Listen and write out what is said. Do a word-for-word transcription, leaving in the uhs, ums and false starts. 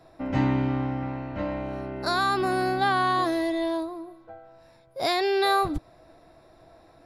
I'm a lot out and nobody